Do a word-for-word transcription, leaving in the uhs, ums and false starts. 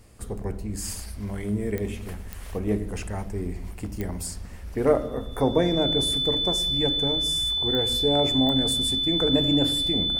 Paprotys nueini, reiškia, palieki kažką tai kitiems. Tai yra, kalba eina apie sutartas vietas, kuriuose žmonės susitinka, netgi nesusitinka.